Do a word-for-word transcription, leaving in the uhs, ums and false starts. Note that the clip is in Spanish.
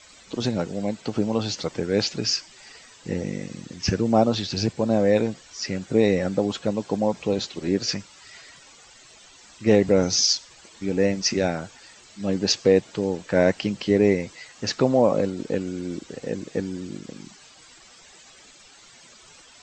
Nosotros en algún momento fuimos los extraterrestres. Eh, el ser humano, si usted se pone a ver, siempre anda buscando cómo autodestruirse. Guerras, violencia, no hay respeto, cada quien quiere, es como el, el, el, el,